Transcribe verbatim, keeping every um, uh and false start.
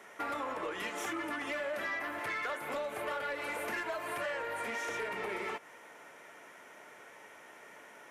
Ну і чує, та знов стара істина в серці щемить.